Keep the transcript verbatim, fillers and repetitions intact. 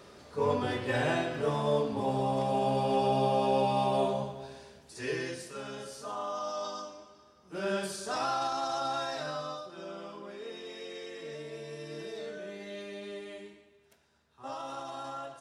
come again no more. 'Tis the song, the sigh of the weary heart